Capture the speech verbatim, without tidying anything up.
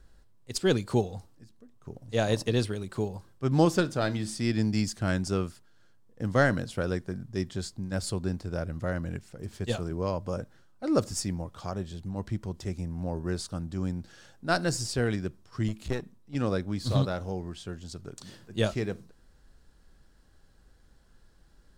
It's really cool. It's pretty cool. Yeah, it's, it is really cool. But most of the time you see it in these kinds of environments, right? Like the, they just nestled into that environment. It, it fits yeah. really well. But I'd love to see more cottages, more people taking more risk on doing, not necessarily the pre-kit. You know, like we saw mm-hmm. that whole resurgence of the, the yeah. kit. Of,